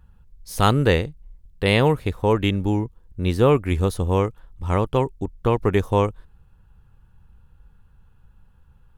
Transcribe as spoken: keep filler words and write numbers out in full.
চান্দে তেওঁৰ শেষৰ দিনবোৰ নিজৰ গৃহ চহৰ ভাৰতৰ উত্তৰ প্ৰদেশৰ